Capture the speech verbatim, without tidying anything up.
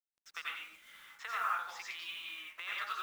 sei lá, conseguir dentro do